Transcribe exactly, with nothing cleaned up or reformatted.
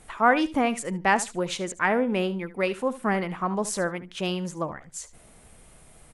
Hearty thanks and best wishes. I remain your grateful friend and humble servant, James Lawrence.